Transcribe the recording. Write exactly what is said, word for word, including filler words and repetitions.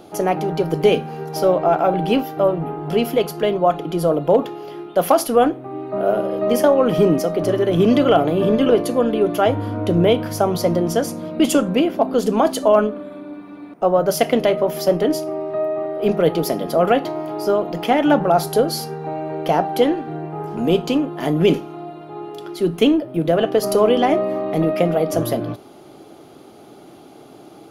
It's an activity of the day. So uh, I will give uh, briefly explain what it is all about. The first one, uh, these are all hints. Okay, you try to make some sentences which should be focused much on our the second type of sentence, imperative sentence. All right. So the Kerala Blasters captain, meeting and win. So you think, you develop a storyline and you can write some sentence.